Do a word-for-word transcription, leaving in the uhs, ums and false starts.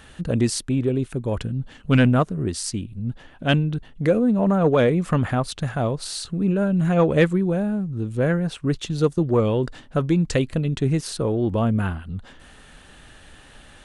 and is speedily forgotten when another is seen, and, going on our way from house to house, we learn how everywhere the various riches of the world have been taken into his soul by man,